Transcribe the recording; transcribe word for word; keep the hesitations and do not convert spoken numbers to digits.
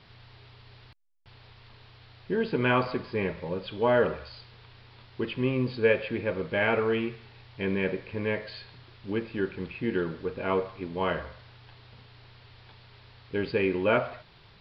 Here's a mouse example. It's wireless, which means that you have a battery and that it connects with your computer without a wire. There's a left